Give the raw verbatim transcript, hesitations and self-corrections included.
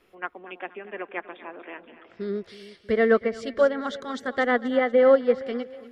una comunicación de lo que ha pasado realmente. Pero lo que sí podemos constatar a día de hoy es que en